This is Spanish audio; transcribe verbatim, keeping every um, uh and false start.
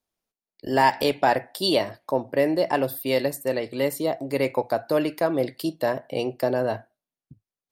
La eparquía comprende a los fieles de la Iglesia Greco-Católica Melquita en Canadá.